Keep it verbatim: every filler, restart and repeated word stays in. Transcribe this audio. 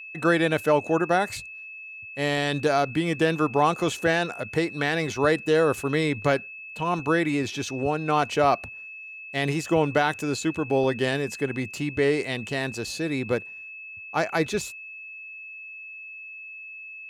great N F L quarterbacks. And uh, being a Denver Broncos fan, uh, Peyton Manning's right there for me. But Tom Brady is just one notch up. And he's going back to the Super Bowl again. It's going to be T-Bay and Kansas City. But I, I just...